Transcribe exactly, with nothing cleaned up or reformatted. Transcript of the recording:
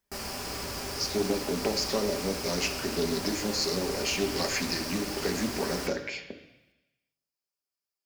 Cela compensera l'avantage que donne au défenseur la géographie des lieux prévus pour l'attaque.